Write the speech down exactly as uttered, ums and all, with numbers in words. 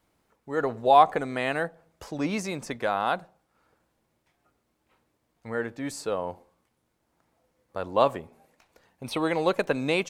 We're to walk in a manner pleasing to God, and we're to do so by loving. And so we're going to look at the nature